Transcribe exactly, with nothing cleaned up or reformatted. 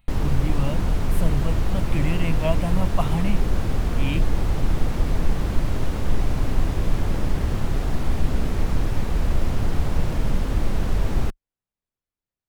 पृथ्वीवर सर्वत्र किडे रेंगाळताना पाहणे एक